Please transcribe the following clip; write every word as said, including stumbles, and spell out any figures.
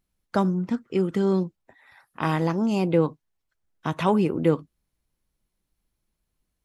công thức yêu thương, à, lắng nghe được, à, thấu hiểu được.